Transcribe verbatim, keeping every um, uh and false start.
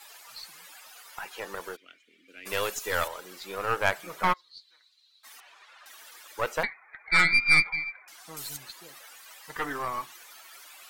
I can't remember his last name, but I know it's Daryl, and he's the owner of Vacuum Company. What's that? I could be wrong.